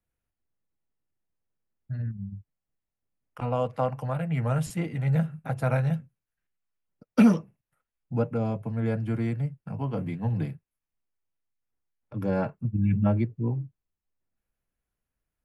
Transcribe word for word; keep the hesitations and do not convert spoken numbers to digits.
Hmm. Kalau tahun kemarin gimana sih ininya acaranya buat eh, pemilihan juri ini? Aku agak bingung deh, agak dilema gitu.